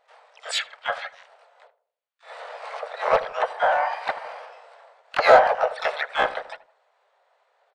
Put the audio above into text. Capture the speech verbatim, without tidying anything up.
This should be perfect. You want to move? Uh, yeah, that's going to be perfect.